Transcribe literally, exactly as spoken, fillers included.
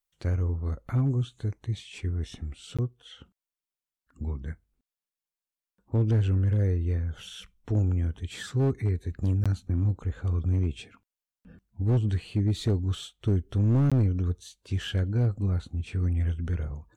второго августа тысяча восемьсотого года. Вот даже умирая, я вспомню это число и этот ненастный мокрый холодный вечер. В воздухе висел густой туман, и в двадцати шагах глаз ничего не разбирал.